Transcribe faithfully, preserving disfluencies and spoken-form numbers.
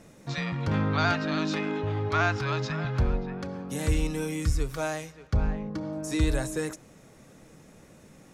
Yeah, you know you survive. See that sex.